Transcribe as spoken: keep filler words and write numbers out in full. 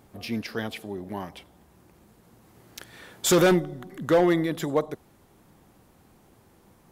gene transfer we want. So then going into what the